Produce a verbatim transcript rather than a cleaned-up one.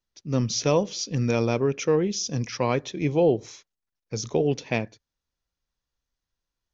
themselves in their laboratories and try to evolve, as Gold had.